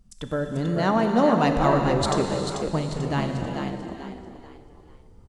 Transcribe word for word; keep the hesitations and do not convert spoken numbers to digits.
Mister Bergman, now I know where my power goes to, pointing to the dynamo.